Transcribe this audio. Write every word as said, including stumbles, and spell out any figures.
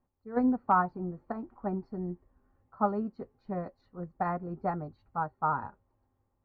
During the fighting, the Saint Quentin Collegiate Church was badly damaged by fire.